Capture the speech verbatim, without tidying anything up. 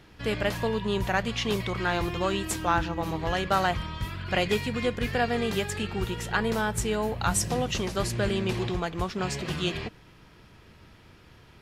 je predpoludním tradičným turnajom dvojíc v plážovom volejbale. Pre deti bude pripravený detský kútik s animáciou a spoločne s dospelými budú mať možnosť vidieť